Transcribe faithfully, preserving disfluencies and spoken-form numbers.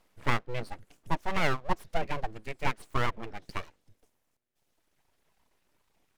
for music. But for now, let's dig into the details for opening the tab.